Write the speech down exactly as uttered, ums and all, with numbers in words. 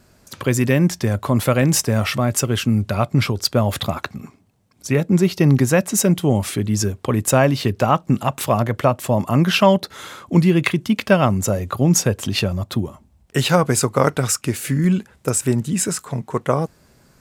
Präsident der Konferenz der schweizerischen Datenschutzbeauftragten. Sie hätten sich den Gesetzesentwurf für diese polizeiliche Datenabfrageplattform angeschaut und ihre Kritik daran sei grundsätzlicher Natur. Ich habe sogar das Gefühl, dass wenn dieses Konkordat